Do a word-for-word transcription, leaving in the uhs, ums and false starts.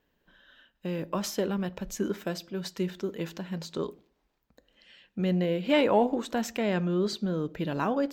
Øh, også selvom at partiet først blev stiftet efter hans død. Men øh, her i Aarhus, der skal jeg mødes med Peter Lauritz,